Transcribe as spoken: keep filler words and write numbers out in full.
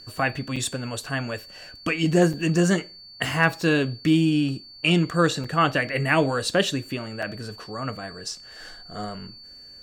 five people you spend the most time with. But it, does, it doesn't have to be in-person contact. And now we're especially feeling that because of coronavirus. Um,